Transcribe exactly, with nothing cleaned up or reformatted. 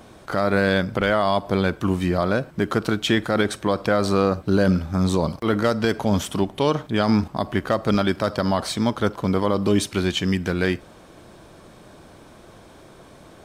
care preia apele pluviale de către cei care exploatează lemn în zonă. Legat de constructor, i-am aplicat penalitatea maximă, cred că undeva la douăsprezece mii de lei